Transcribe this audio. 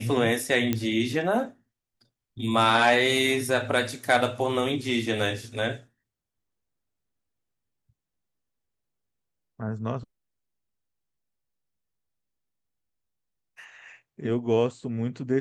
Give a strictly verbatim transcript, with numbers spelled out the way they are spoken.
influência indígena, mas é praticada por não indígenas, né? Mas, nossa, eu gosto muito